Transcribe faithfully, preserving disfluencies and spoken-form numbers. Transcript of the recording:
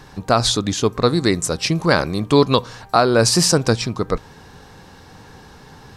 un tasso di sopravvivenza a cinque anni intorno al sessantacinque per cento.